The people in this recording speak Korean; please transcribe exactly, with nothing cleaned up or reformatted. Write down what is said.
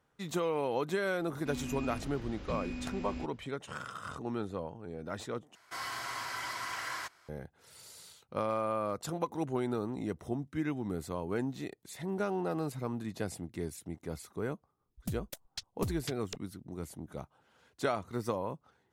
저 어제는 그렇게 날씨 좋은데 아침에 보니까 이 창밖으로 비가 쫙 오면서 예, 날씨가 예, 아, 창밖으로 보이는 예, 봄비를 보면서 왠지 생각나는 사람들이 있지 않습니까? 있을 거예요, 그죠? 어떻게 생각하십니까? 자, 그래서